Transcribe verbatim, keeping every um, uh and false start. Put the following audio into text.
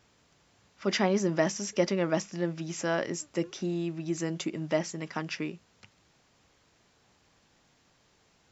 For Chinese investors, getting a resident visa is the key reason to invest in the country.